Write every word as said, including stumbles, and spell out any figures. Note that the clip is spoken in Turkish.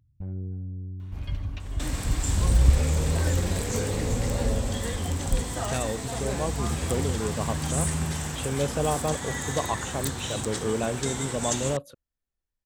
Ya o bizde olmaz mı? Şöyle oluyordu hatta. Şimdi mesela ben okulda akşam, yani böyle öğrenci olduğum zamanları hatırlıyorum.